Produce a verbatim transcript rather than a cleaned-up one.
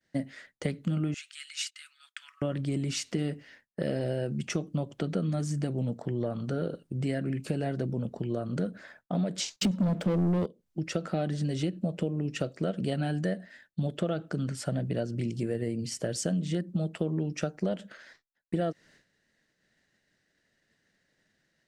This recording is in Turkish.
E, teknoloji gelişti, motorlar gelişti. E, birçok noktada Nazi de bunu kullandı. Diğer ülkeler de bunu kullandı. Ama çift motorlu uçak haricinde jet motorlu uçaklar genelde motor hakkında sana biraz bilgi vereyim istersen. Jet motorlu uçaklar biraz